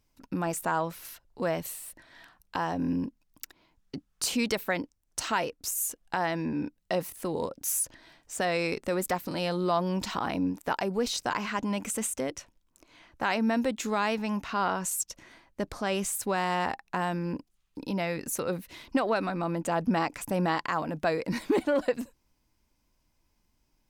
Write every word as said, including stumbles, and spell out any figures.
myself with um, two different types um, of thoughts. So there was definitely a long time that I wished that I hadn't existed. That I remember driving past the place where, um, you know, sort of, not where my mum and dad met, because they met out on a boat in the middle of